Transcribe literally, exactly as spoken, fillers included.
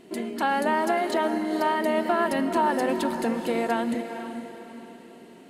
Halale can lale varen taler çuhtum keran